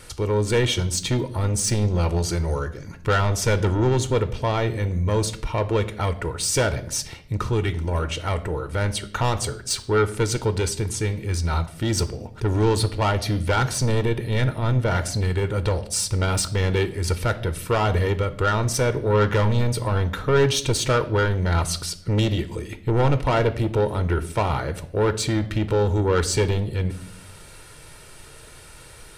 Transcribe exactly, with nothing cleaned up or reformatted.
hospitalizations to unseen levels in Oregon. Brown said the rules would apply in most public outdoor settings, including large outdoor events or concerts, where physical distancing is not feasible. The rules apply to vaccinated and unvaccinated adults. The mask mandate is effective Friday, but Brown said Oregonians are encouraged to start wearing masks immediately. It won't apply to people under five or to people who are sitting in